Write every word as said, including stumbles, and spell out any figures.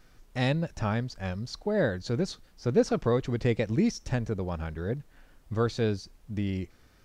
n times m squared. So this so this approach would take at least ten to the one hundred versus the